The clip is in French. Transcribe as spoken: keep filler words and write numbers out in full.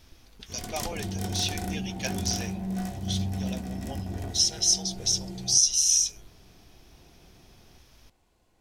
La parole est à Monsieur Éric Alauzet, pour soutenir l'amendement numéro cinq cent soixante-six.